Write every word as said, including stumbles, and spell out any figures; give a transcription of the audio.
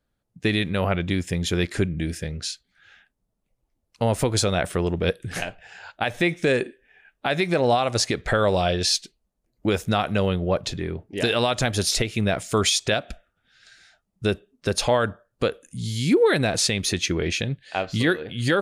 they didn't know how to do things or they couldn't do things. I want to focus on that for a little bit. Yeah. I think that I think that a lot of us get paralyzed with not knowing what to do. Yeah. A lot of times it's taking that first step that that's hard, but you were in that same situation. Absolutely. Your your